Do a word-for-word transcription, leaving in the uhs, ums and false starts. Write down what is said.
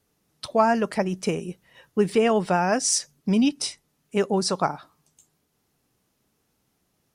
Trois localités: Rivière-aux-Vases, Minit et Ozora.